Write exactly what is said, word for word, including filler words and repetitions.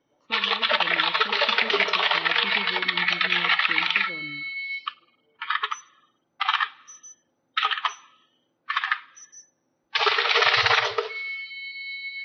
Zwei weitere Meistertitel und Pokaltitel wurden in diesem Jahrzehnt gewonnen.